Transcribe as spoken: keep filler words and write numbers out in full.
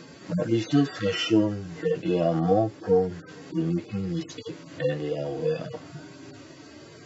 Research has shown that they are more prone to making mistakes than they are aware of.